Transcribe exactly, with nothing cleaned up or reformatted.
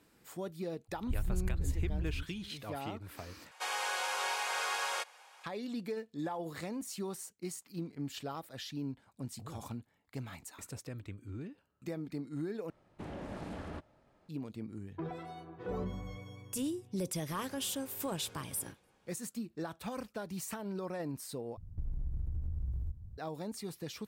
vor dir dampfen. Ja, was ganz himmlisch riecht ja. auf jeden Fall. Heilige Laurentius ist ihm im Schlaf erschienen und sie oh. kochen gemeinsam. Ist das der mit dem Öl? Der mit dem Öl und ihm und dem Öl. Die literarische Vorspeise. Es ist die La Torta di San Lorenzo. Laurentius, der Schutz